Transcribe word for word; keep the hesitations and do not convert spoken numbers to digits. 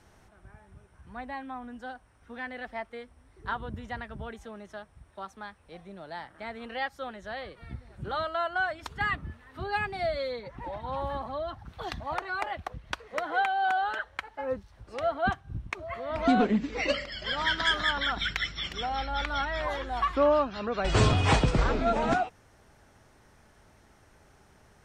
मैदानमा हुनुहुन्छ फुगाने र फ्याते। अब दुईजनाको बडी सो हुनेछ फर्स्टमा हेरिदिनु होला, त्यहाँदेखि ऱ्याप सो हुनेछ है। ल ल ल स्टार्ट। फुगाने ओहो अरे अरे ओहो ओहो ल ल ल ल ल ल है ल। सो हाम्रो भाइको